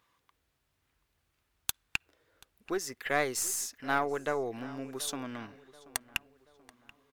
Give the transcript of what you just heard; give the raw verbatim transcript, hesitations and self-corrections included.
Wozi Christ na woda wo mumu bosom no mu.